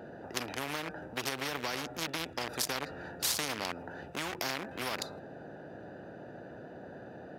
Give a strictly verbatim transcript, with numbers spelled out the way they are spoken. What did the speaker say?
in human behavior by E D officer Simon. You and yours.